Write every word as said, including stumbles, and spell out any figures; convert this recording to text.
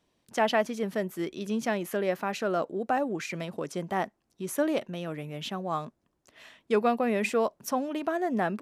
加沙激进分子已经向以色列发射了五百五十枚火箭弹，以色列没有人员伤亡。有关官员说，从黎巴嫩南部